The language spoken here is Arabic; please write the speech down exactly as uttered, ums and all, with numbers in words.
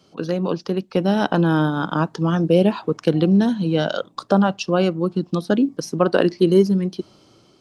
وزي ما قُلت لِك كده أنا قعدت معاها امبارح واتكلمنا، هي اقتنعت شوية بوجهة نظري، بس برضه قالت لي: "لازم أنتِ"